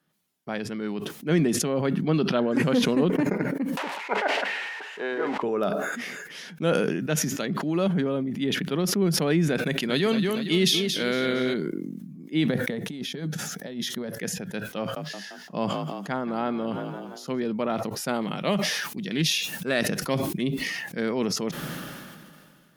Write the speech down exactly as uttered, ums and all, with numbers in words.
Várj, ez nem ő volt. Na mindegy, szóval, hogy mondott rá valami hasonlót. Nem kóla. Na, das ist ein Cola, hogy valamit ilyesmit oroszul, szóval ízlett neki nagyon, nagyon és, és ö, évekkel később el is következhetett a, a Kánaán a szovjet barátok számára, ugyanis lehetett kapni Oroszország